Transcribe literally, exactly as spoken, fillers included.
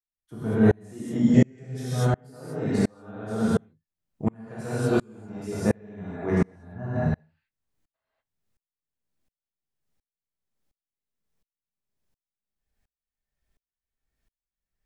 Súper bien. Sí, y yo que mencionaba el pasado y tienes toda la razón. Una casa sucia nadie se daría vuelta a nada.